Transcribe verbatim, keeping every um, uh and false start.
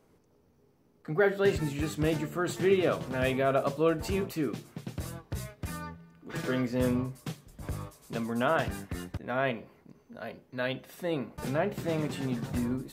Congratulations, you just made your first video. Now you gotta upload it to YouTube. Which brings in number nine. The nine, nine, ninth thing. The ninth thing that you need to do is